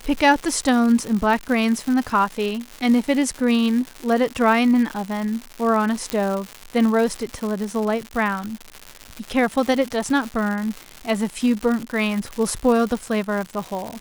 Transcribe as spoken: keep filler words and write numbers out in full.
Pick out the stones and black grains from the coffee, and if it is green, let it dry in an oven or on a stove, then roast it till it is a light brown. Be careful that it does not burn, as a few burnt grains will spoil the flavor of the whole.